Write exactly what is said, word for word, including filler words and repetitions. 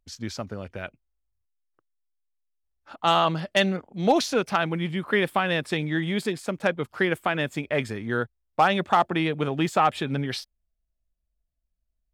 Just do something like that. Um, and most of the time when you do creative financing, you're using some type of creative financing exit. You're buying a property with a lease option, and then you're